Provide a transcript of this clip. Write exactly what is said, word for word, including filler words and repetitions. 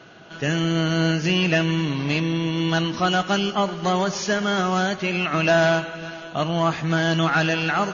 تنزيلا ممن خلق الأرض والسماوات العلى الرحمن على العرش